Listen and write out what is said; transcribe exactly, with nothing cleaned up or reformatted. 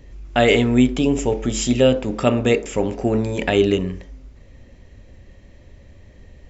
I Am waiting For Priscila to Come Back from Coney Island